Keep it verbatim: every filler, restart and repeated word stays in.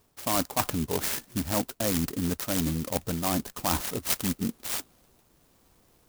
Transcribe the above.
Outside Quackenbush, he helped aid in the training of the ninth class of students.